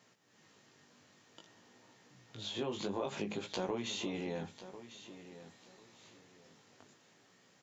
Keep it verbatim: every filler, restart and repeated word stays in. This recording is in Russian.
звезды в африке второй серия